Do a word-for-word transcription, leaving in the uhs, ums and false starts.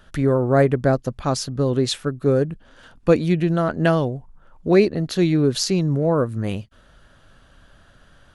You are right about the possibilities for good, but you do not know. Wait until you have seen more of me.